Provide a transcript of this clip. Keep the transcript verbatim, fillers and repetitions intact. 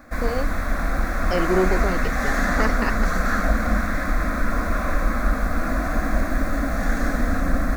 el grupo con el que está.